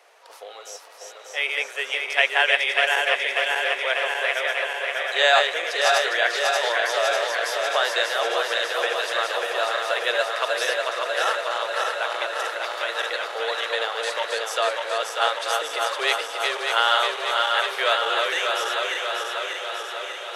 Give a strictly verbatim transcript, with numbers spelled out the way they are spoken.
performance. Any things that you can take out of it? Yeah, I think it's just a reaction to it. So playing down now, when the defenders run off, they get a couple of steps up and down. That can be the difference between them getting the ball and you being able to stop it. So um, just think it's quick, um, and if you are low,